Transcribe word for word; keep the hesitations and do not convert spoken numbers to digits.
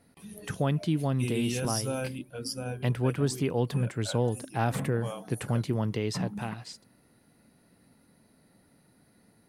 twenty-one days like, and what was the ultimate result after the twenty-one days had passed?